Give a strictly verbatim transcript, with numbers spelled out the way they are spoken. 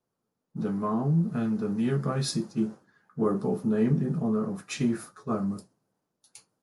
The mound and the nearby city were both named in honor of Chief Claremont.